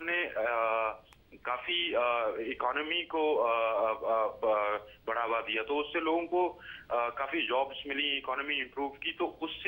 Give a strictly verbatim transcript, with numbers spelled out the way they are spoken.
ने काफी इकोनॉमी को बढ़ावा दिया, तो उससे लोगों को काफी जॉब्स मिली, इकोनॉमी इंप्रूव की, तो उससे